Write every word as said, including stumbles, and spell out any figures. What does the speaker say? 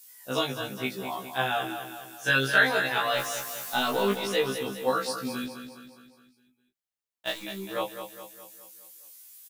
As long as it doesn't take too long. Um, so, starting with Alex, uh, what would you say was the worst movie that you real